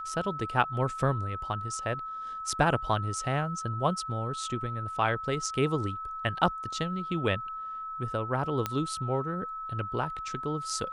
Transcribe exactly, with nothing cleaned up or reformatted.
settled the cap more firmly upon his head, spat upon his hands, and once more, stooping in the fireplace, gave a leap, and up the chimney he went, with a rattle of loose mortar and a black trickle of soot.